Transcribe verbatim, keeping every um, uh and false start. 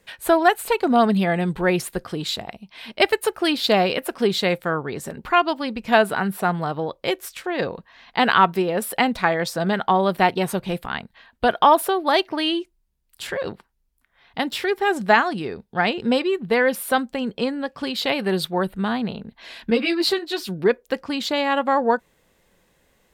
So let's take a moment here and embrace the cliche. If it's a cliche, it's a cliche for a reason, probably because on some level it's true and obvious and tiresome and all of that. Yes, okay, fine, but also likely true. And truth has value, right? Maybe there is something in the cliche that is worth mining. Maybe we shouldn't just rip the cliche out of our work